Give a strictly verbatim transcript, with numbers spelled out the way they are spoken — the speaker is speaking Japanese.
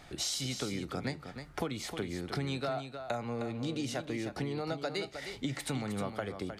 市というかね、ポリスという国があのギリシャという国の中でいくつもに分かれていて、